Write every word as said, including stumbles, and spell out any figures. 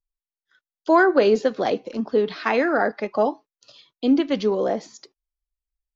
Four ways of life include hierarchical, individualist,